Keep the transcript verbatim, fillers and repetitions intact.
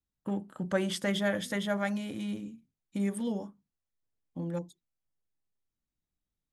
que, o que o país esteja, esteja bem e, e evolua. O melhor.